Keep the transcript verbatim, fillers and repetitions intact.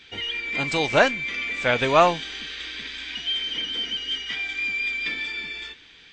Until then, fare thee well.